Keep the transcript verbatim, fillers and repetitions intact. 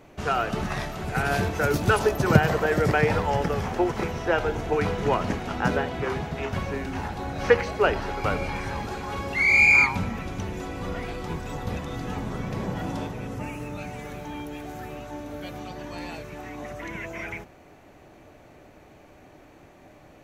Time. And so nothing to add, and they remain on forty-seven point one, and that goes into sixth place at the moment.